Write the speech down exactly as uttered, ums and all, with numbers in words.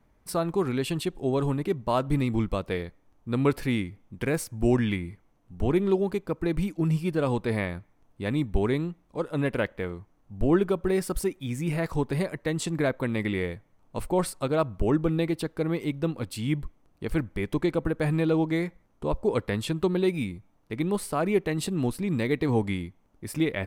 इंसान को relationship over होने के बाद भी नहीं भूल पाते। Number three, dress boldly. Boring लोगों के कपड़े भी उन्हीं की तरह होते हैं, यानी बोरिंग और अनअट्रैक्टिव। बोल्ड कपड़े सबसे इजी हैक होते हैं अटेंशन ग्रैब करने के लिए। ऑफ कोर्स अगर आप बोल्ड बनने के चक्कर में एकदम अजीब या फिर बेतुके कपड़े पहनने लगोगे तो आपको अटेंशन तो मिलेगी, लेकिन वो सारी अटेंशन मोस्टली नेगेटिव होगी। इसलिए